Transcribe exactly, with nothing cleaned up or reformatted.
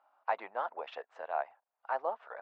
I do not wish it, said I. I love Rip.